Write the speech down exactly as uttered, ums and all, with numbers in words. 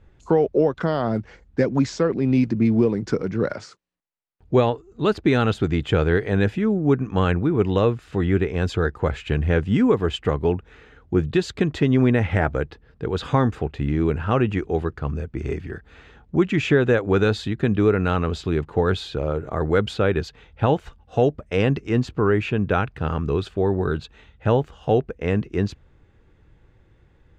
pro or con that we certainly need to be willing to address. Well, let's be honest with each other, and if you wouldn't mind, we would love for you to answer a question. Have you ever struggled with discontinuing a habit that was harmful to you, and how did you overcome that behavior? Would you share that with us? You can do it anonymously, of course. Uh, our website is health hope and inspiration dot com. Those four words, health hope and inspiration.